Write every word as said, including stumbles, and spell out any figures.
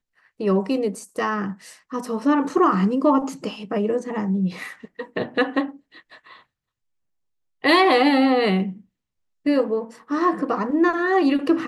여기는 진짜, 아, 저 사람 프로 아닌 것 같은데, 막 이런 사람이. 예, 예, 예. 그 뭐, 아, 그 맞나? 이렇게